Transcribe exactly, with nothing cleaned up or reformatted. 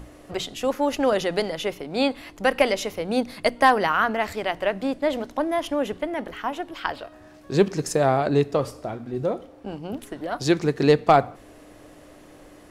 باش نشوفوا شنو جاب لنا شيف امين. تبارك الله شيف امين، الطاوله عامره خيرات ربي. تنجم تقول لنا شنو جبت لنا بالحاجه بالحاجه؟ جبت لك ساعه لي توست تاع البليدور. اها سي بيان. جبت لك لي بات